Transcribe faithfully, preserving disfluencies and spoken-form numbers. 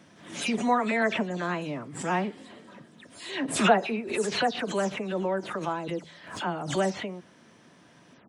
She's more American than I am, right? But it was such a blessing the Lord provided, a uh, blessing